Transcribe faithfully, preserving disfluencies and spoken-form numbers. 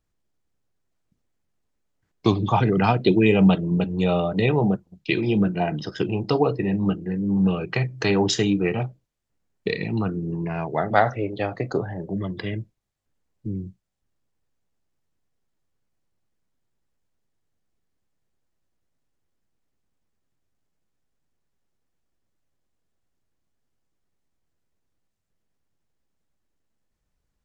Tôi cũng có điều đó, chỉ quy là mình mình nhờ, nếu mà mình kiểu như mình làm thực sự nghiêm túc á, thì nên mình nên mời các ca o xê về đó để mình à, quảng bá thêm cho cái cửa hàng của mình thêm. Ừ.